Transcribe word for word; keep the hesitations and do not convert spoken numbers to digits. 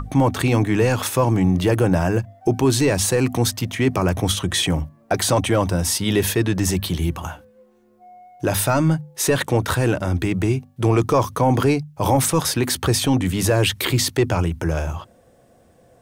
l'équipement triangulaire forme une diagonale opposée à celle constituée par la construction, accentuant ainsi l'effet de déséquilibre. La femme serre contre elle un bébé dont le corps cambré renforce l'expression du visage crispé par les pleurs.